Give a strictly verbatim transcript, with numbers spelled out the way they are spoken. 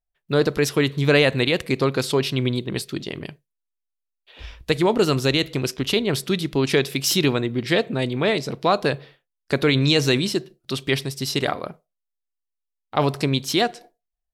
Но это происходит невероятно редко и только с очень именитыми студиями. Таким образом, за редким исключением, студии получают фиксированный бюджет на аниме и зарплаты, который не зависит от успешности сериала. А вот комитет